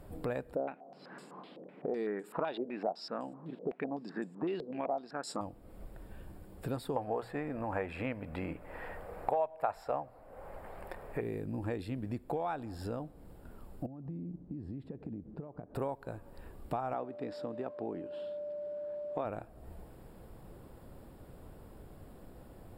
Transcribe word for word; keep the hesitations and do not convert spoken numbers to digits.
completa é, fragilização e, por que não dizer, desmoralização. Transformou-se num regime de cooptação, é, num regime de coalizão, onde existe aquele troca-troca para a obtenção de apoios. Ora,